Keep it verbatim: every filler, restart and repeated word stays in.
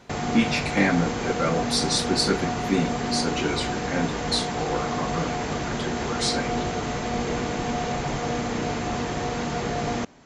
Each canon develops a specific theme, such as repentance or honoring a particular saint.